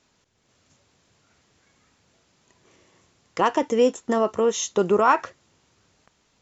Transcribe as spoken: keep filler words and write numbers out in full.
как ответить на вопрос что дурак